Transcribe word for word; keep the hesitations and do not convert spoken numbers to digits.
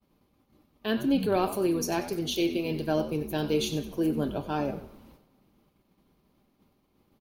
Anthony Garofoli was active in shaping and developing the foundation of Cleveland, Ohio.